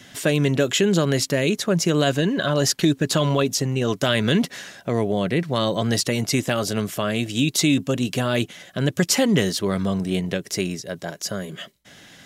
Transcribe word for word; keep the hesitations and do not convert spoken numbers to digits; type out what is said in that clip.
Fame inductions on this day. twenty eleven, Alice Cooper, Tom Waits and Neil Diamond are awarded, while on this day in two thousand five, U two, Buddy Guy and The Pretenders were among the inductees at that time.